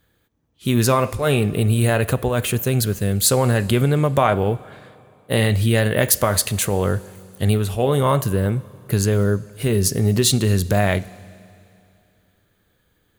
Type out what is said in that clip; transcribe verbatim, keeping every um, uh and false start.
He was on a plane and he had a couple extra things with him. Someone had given him a Bible and he had an Xbox controller and he was holding on to them because they were his in addition to his bag.